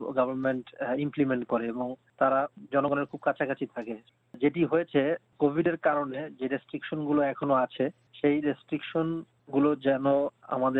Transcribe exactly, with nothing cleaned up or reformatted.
Government implement করে এবং তারা জনগণের খুব কাছাকাছি থাকে। যেটি হয়েছে কোভিড এর কারণে যে রেস্ট্রিকশন গুলো এখনো আছে সেই রেস্ট্রিকশন গুলো যেন আমাদের